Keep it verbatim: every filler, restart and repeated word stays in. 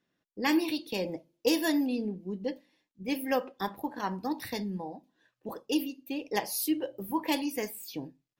L'Américaine Evelyn Wood développe un programme d'entraînement pour éviter la subvocalisation.